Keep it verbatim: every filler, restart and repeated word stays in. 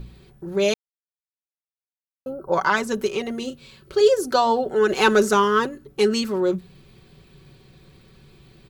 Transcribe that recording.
read or Eyes of the Enemy, please go on Amazon and leave a review.